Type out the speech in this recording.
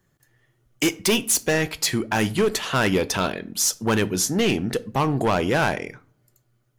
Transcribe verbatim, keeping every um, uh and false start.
It dates back to Ayutthaya times, when it was named Bangwayai.